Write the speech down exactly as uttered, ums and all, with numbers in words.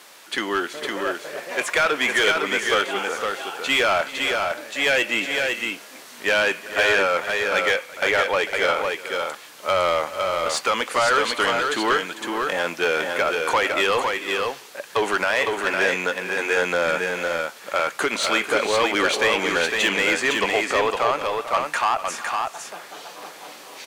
Two words, two words. It's got to be it's good when it starts when it starts with G I, G I, G I D, G I D. Yeah, I, I, uh, I, uh, I get, I got like, uh, like, uh, uh, a stomach virus during the tour, during the tour, and uh, and, got uh, quite got ill, quite ill overnight, overnight, and then, and then, and then, uh, and then uh, uh, couldn't sleep uh, couldn't that well. Sleep we were staying well. in the gymnasium, the whole Peloton, on cots, on cots.